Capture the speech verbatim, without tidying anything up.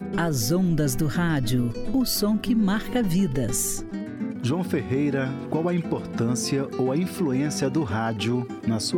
As ondas do rádio, o som que marca vidas. João Ferreira, qual a importância ou a influência do rádio na sua